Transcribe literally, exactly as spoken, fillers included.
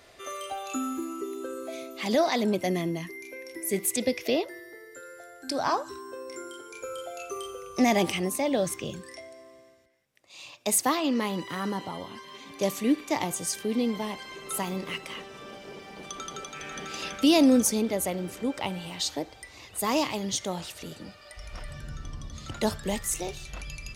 Hallo alle miteinander. Sitzt ihr bequem? Du auch? Na, dann kann es ja losgehen. Es war einmal ein armer Bauer, der pflügte, als es Frühling ward, seinen Acker. Wie er nun so hinter seinem Pflug einherschritt, sah er einen Storch fliegen. Doch plötzlich